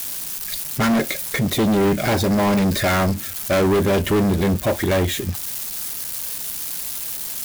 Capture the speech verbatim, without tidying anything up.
Mannock continued as a mining town, though with a dwindling population.